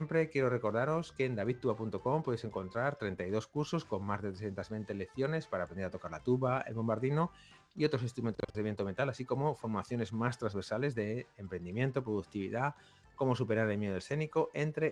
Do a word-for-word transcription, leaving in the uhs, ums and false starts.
siempre quiero recordaros que en david tuba punto com podéis encontrar treinta y dos cursos con más de trescientas veinte lecciones para aprender a tocar la tuba, el bombardino y otros instrumentos de viento metal, así como formaciones más transversales de emprendimiento, productividad, cómo superar el miedo escénico, entre